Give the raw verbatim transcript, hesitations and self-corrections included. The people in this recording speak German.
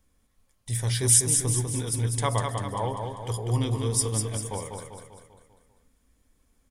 Die Faschisten versuchten es mit Tabakanbau, doch ohne größeren Erfolg.